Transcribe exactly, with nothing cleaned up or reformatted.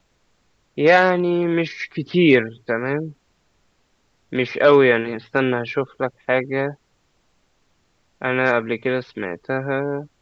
يعني مش كتير، تمام. مش قوي يعني، استنى هشوف لك حاجة أنا قبل كده سمعتها.